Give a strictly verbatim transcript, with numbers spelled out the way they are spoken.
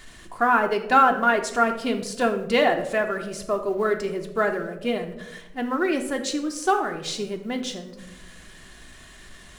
cry that God might strike him stone dead if ever he spoke a word to his brother again, and Maria said she was sorry she had mentioned